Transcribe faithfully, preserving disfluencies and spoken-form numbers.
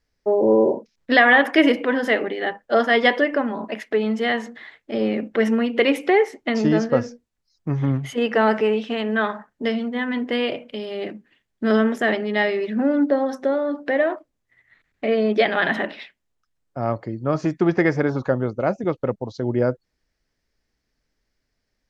O la verdad que sí es por su seguridad. O sea, ya tuve como experiencias eh, pues muy tristes, entonces Chispas. Ujú. sí, como que dije, no, definitivamente eh, nos vamos a venir a vivir juntos, todos, pero eh, ya no van a salir. Ah, ok. No, sí tuviste que hacer esos cambios drásticos, pero por seguridad.